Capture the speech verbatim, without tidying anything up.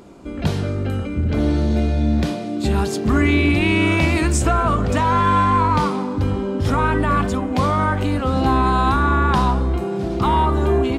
Just breathe, slow down. Try not to work it loud. All that we